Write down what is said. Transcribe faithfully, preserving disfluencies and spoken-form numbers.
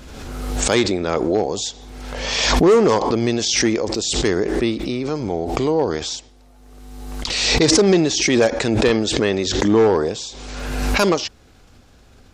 fading though it was, will not the ministry of the Spirit be even more glorious? If the ministry that condemns men is glorious, how much